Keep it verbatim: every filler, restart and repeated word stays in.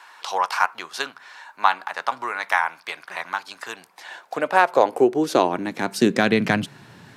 โทรทัศน์อยู่ซึ่งมันอาจจะต้องบูรณาการเปลี่ยนแปลงมากยิ่งขึ้นคุณภาพของครูผู้สอนนะครับสื่อการเรียนการ